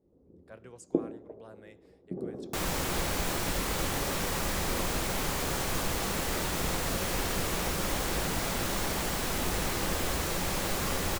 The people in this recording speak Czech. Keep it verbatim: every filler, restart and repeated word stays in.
Kardiovaskulární problémy, jako je třeba...